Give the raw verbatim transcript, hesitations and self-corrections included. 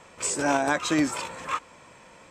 Uh, actually,